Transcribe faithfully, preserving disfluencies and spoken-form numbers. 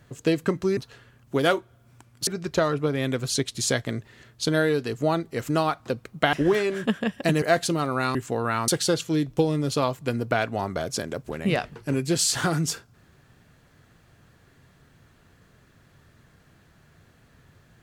if they've completed without the towers by the end of a sixty second scenario, they've won. If not, the bad win, and if X amount of rounds before round successfully pulling this off, then the bad wombats end up winning. Yeah. And it just sounds